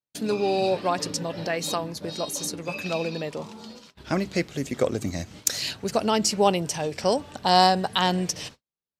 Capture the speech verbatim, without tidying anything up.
From the war right up to modern day songs with lots of sort of rock and roll in the middle. How many people have you got living here? We've got ninety-one in total, um, and